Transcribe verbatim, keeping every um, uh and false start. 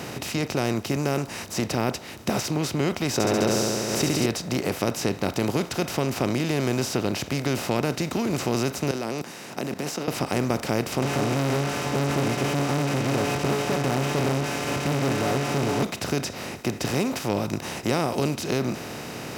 mit vier kleinen Kindern, Zitat, das muss möglich sein, das zitiert die F A Z. Nach dem Rücktritt von Familienministerin Spiegel fordert die Grünen-Vorsitzende Lang eine bessere Vereinbarkeit von Familie und politischem Amt. Widerspricht der Darstellung, die seit zum Rücktritt gedrängt worden. Ja, und ähm,